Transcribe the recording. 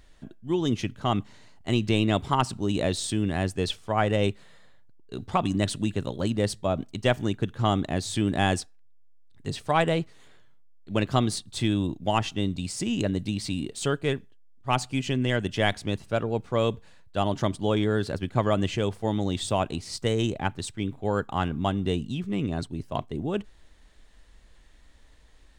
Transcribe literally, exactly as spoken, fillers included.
Ruling should come any day now, possibly as soon as this Friday, probably next week at the latest, but it definitely could come as soon as this Friday. When it comes to Washington, D C and the D C Circuit prosecution there, the Jack Smith federal probe, Donald Trump's lawyers, as we covered on the show, formally sought a stay at the Supreme Court on Monday evening, as we thought they would.